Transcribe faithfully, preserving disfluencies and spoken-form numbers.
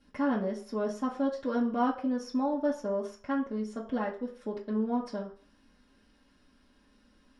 Colonists were suffered to embark in a small vessel scantily supplied with food and water.